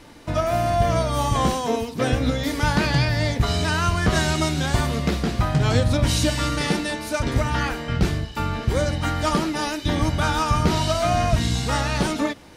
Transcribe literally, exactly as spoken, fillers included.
Those plans we made, now we never, never. Now it's a shame and it's a crime.